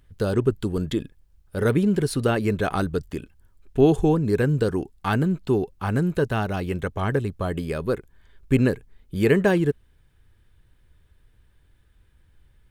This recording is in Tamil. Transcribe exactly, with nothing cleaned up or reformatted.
அறுபத்து ஒன்றில் ரவீந்திர சுதா என்ற ஆல்பத்தில் போஹோ நிரந்தரோ அனந்தோ அனந்ததாரா என்ற பாடலைப் பாடிய அவர் பின்னர் இரண்டாயிரத்து